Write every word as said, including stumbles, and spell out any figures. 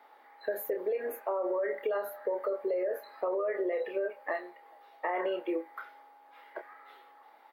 Her siblings are world-class poker players Howard Lederer and Annie Duke.